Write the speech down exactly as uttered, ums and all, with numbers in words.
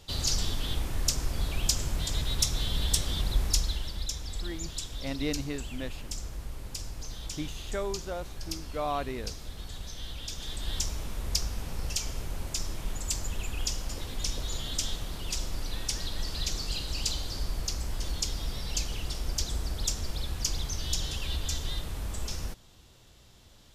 And in his mission. He shows us who God is.